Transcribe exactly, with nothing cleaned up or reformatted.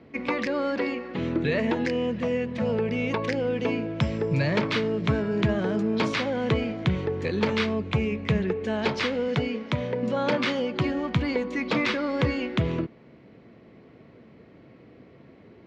डोरी रहने दे थोड़ी थोड़ी, मैं तो घबरा हूँ सॉरी, कलियों की करता चोरी, बांधे क्यों प्रीत की डोरी।